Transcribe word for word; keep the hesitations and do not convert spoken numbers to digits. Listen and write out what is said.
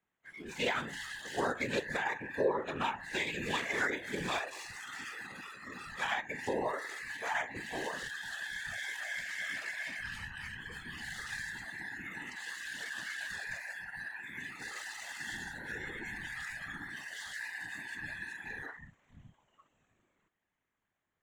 Yeah, working it back and forth. I'm not staying in one area too much. Back and forth, back and forth.